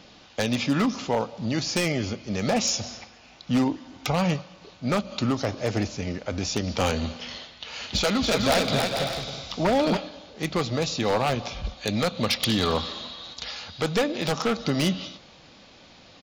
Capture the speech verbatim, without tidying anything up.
And if you look for new things in a mess, you try not to look at everything at the same time. So I looked at that, well, it was messy, all right, and not much clearer. But then it occurred to me,